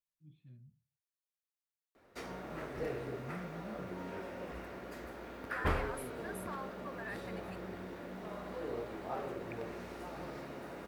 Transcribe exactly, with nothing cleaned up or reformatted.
Yani aslında sağlık olarak hani